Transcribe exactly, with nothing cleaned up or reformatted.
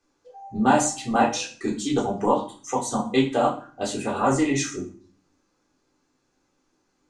Mask match que Kid remporte, forçant Eita à se faire raser les cheveux.